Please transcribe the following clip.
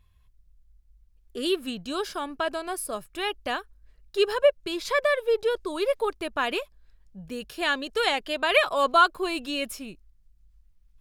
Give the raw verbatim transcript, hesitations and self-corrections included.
এই ভিডিও সম্পাদনা সফ্টওয়্যারটা কীভাবে পেশাদার ভিডিও তৈরি করতে পারে দেখে আমি তো একেবারে অবাক হয়ে গিয়েছি!